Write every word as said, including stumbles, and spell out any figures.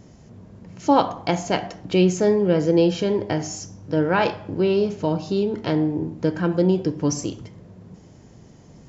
Ford accepted Jason's resignation as the right way for him and the company to proceed